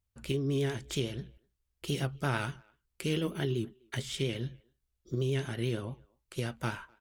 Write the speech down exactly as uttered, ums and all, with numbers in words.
ki mia acel ki apar kelo alip acel mia aryo ki apar.